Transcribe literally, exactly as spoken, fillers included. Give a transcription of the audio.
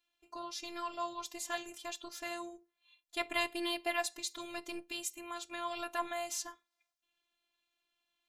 είναι ο λόγος της αλήθειας του Θεού και πρέπει να υπερασπιστούμε την πίστη μας με όλα τα μέσα.